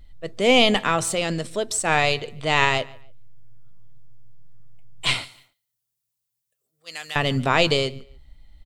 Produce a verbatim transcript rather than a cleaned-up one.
But then I'll say on the flip side that when I'm not invited,